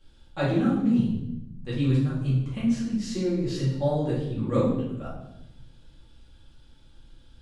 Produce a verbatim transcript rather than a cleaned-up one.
I do not mean that he was not intensely serious in all that he wrote about.